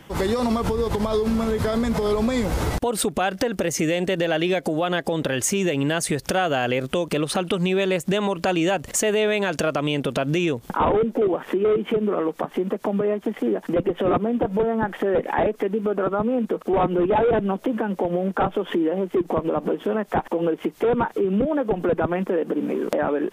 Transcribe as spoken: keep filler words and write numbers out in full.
Porque yo no me he podido tomar un medicamento de lo mío. Por su parte, el presidente de la Liga Cubana contra el SIDA, Ignacio Estrada, alertó que los altos niveles de mortalidad se deben al tratamiento tardío. Aún Cuba sigue diciéndole a los pacientes con V I H SIDA de que solamente pueden acceder a este tipo de tratamiento cuando ya diagnostican como un caso SIDA, es decir, cuando la persona está con el sistema inmune completamente deprimido. A ver,